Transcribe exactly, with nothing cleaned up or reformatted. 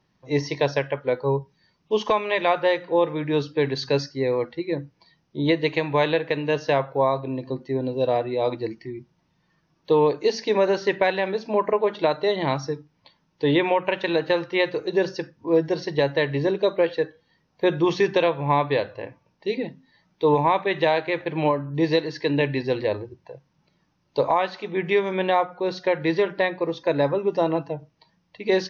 AC का setup लगा हो, उसको हमने लादा एक और वीडियोस पे डिस्कस किया हुआ, ठीक है। ये देखें बॉयलर के अंदर से आपको आग निकलती हुई नज़र आ रही है, आग जलती हुई। तो इसकी मदद से पहले हम इस मोटर को चलाते हैं यहाँ से, तो ये मोटर चल चलती है तो इधर से इधर से जाता है डीजल का प्रेशर, फिर दूसरी तरफ वहाँ पे आता है, ठीक है। तो वहाँ पे जाके फिर डीजल इसके अंदर डीजल डाल देता है। तो आज की वीडियो में मैंने आपको इसका डीजल टैंक और उसका लेवल बताना था, ठीक है। इस